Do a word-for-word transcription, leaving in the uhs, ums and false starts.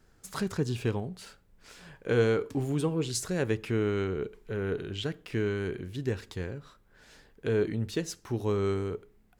très très différente, euh, où vous enregistrez avec euh, euh, Jacques euh, Wiederkehr euh, une pièce pour euh,